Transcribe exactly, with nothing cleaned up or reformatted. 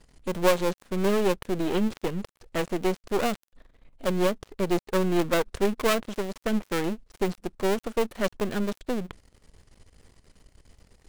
It was as familiar to the ancients as it is to us, and yet it is only about three quarters of a century since the cause of it has been understood.